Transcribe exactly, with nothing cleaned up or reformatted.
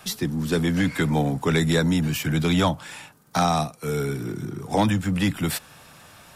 Et vous avez vu que mon collègue et ami, Monsieur Le Drian, a euh, rendu public le